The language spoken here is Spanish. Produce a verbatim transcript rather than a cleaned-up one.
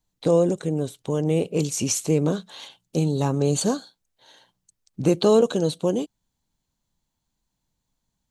todo lo que nos pone el sistema en la mesa, de todo lo que nos pone,